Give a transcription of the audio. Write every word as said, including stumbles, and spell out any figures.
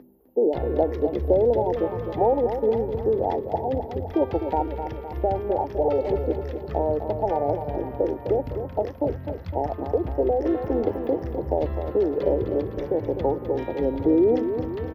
Det er hvad det taleradio. Morgenrutinen, det er et dejligt kulturprogram, som er forholdsvis, og så kommer der også en fælles gæst, og så er en ikke så længe, som det er for at se en kulturprogram, der hedder Løven.